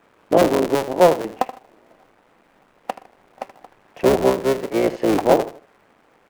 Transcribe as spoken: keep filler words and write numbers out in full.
Noble voltage. two hundred A C volt.